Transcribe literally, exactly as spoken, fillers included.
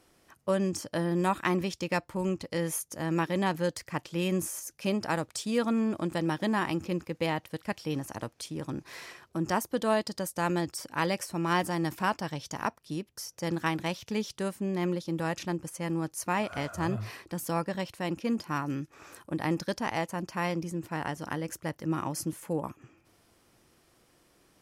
Und äh, noch ein wichtiger Punkt ist, äh, Marinna wird Kathlens Kind adoptieren und wenn Marinna ein Kind gebärt, wird Kathleen es adoptieren. Und das bedeutet, dass damit Alex formal seine Vaterrechte abgibt, denn rein rechtlich dürfen nämlich in Deutschland bisher nur zwei Eltern das Sorgerecht für ein Kind haben. Und ein dritter Elternteil, in diesem Fall also Alex, bleibt immer außen vor.